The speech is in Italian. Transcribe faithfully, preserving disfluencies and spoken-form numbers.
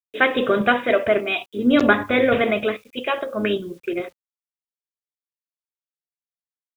I fatti contassero per me, il mio battello venne classificato come inutile.